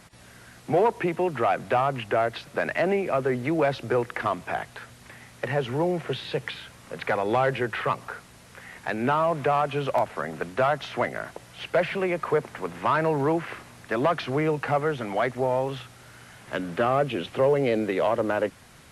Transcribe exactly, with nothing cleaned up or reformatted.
More people drive Dodge Darts than any other U S built compact. It has room for six. It's got a larger trunk. And now Dodge is offering the Dart Swinger, specially equipped with vinyl roof, deluxe wheel covers and white walls, and Dodge is throwing in the automatic